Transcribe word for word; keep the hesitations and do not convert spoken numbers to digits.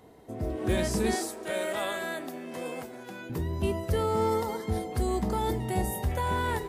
Desesperando y tú, tú contestas.